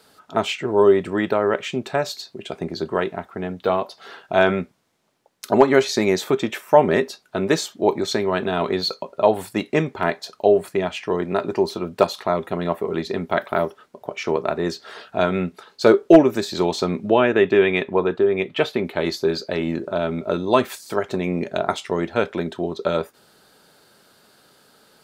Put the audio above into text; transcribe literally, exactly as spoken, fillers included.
Asteroid Redirection Test, which I think is a great acronym, DART. Um, and what you're actually seeing is footage from it, and this, what you're seeing right now, is of the impact of the asteroid and that little sort of dust cloud coming off it, or at least impact cloud. Not quite sure what that is. Um, so all of this is awesome. Why are they doing it? Well, they're doing it just in case there's a, um, a life-threatening uh, asteroid hurtling towards Earth.